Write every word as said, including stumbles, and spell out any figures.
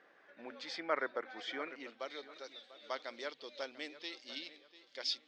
muchísima repercusión. Y el barrio va a cambiar totalmente y casi